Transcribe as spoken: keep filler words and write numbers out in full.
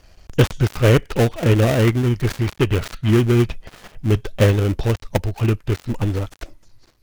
Es beschreibt auch eine eigene Geschichte der Spielwelt mit einem postapokalyptischen Ansatz.